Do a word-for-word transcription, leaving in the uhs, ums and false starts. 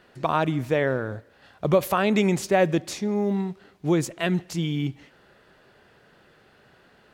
body there, but finding instead the tomb was empty.